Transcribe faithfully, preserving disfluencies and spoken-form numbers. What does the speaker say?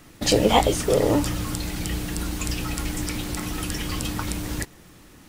Graduate high school.